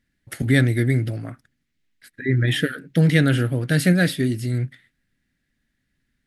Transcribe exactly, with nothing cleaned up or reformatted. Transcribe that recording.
普遍的一个运动嘛，所以没事儿。冬天的时候，但现在雪已经